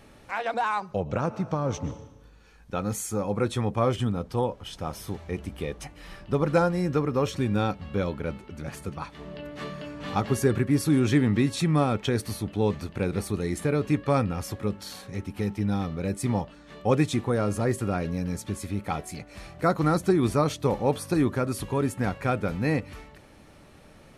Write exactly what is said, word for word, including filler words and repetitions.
Obrati pažnju. Danas obraćamo pažnju na to šta su etikete. Dobar dan i dobrodošli na Beograd dvesta dva. Ako se pripisuju živim bićima, često su plod predrasuda i stereotipa, nasuprot etiketi na, recimo, odeći koja zaista daje njene specifikacije. Kako nastaju, zašto opstaju, kada su korisne, a kada ne,